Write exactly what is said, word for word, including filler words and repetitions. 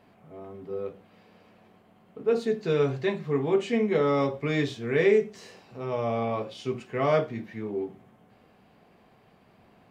And uh, that's it. Uh, thank you for watching. Uh, please rate, uh, subscribe if you